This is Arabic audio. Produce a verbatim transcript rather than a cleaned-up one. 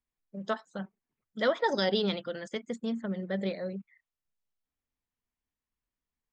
كان تحفة. ده واحنا صغيرين يعني كنا ست سنين، فمن بدري قوي.